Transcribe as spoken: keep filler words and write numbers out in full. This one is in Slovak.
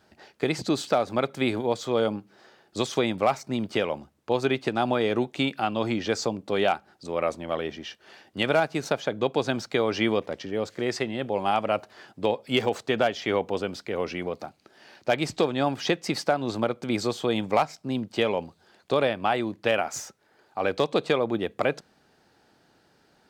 Kristus vstal z mŕtvych vo svojom, so svojím vlastným telom. Pozrite na moje ruky a nohy, že som to ja, zdôrazňoval Ježiš. Nevrátil sa však do pozemského života, čiže jeho skriesenie nebol návrat do jeho vtedajšieho pozemského života. Takisto v ňom všetci vstanú z mŕtvych so svojím vlastným telom, ktoré majú teraz. Ale toto telo bude pred...